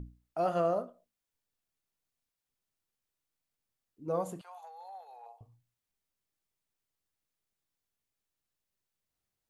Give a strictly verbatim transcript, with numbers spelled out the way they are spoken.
Aham. Nossa, que horror.